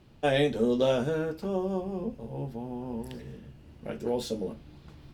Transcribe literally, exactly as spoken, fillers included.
Right, they're all similar.